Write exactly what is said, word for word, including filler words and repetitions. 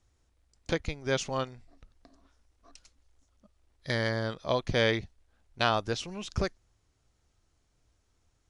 picking this one. And okay, now this one was clicked.